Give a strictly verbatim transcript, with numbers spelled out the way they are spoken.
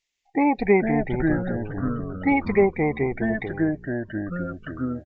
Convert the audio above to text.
Do do do do do do do do do do do do do do do do do do do.